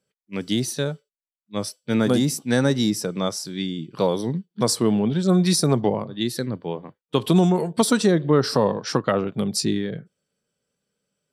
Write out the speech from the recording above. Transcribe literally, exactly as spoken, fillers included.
надійся, нас, не, надійся не надійся на свій розум. На свою мудрість, а надійся на Бога. Надійся на Бога. Тобто, ну, по суті, якби, що, що кажуть нам ці